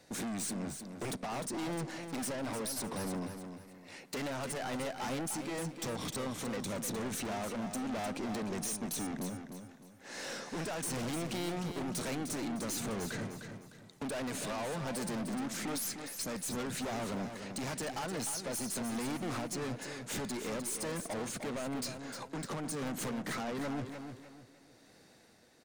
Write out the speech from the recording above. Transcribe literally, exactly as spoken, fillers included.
Füßen und bat ihn, in sein Haus zu kommen. Denn er hatte eine einzige Tochter von etwa zwölf Jahren, die lag in den letzten Zügen. Und als er hinging, umdrängte ihn das Volk. Und eine Frau hatte den Blutfluss seit zwölf Jahren. Die hatte alles, was sie zum Leben hatte, für die Ärzte aufgewandt und konnte von keinem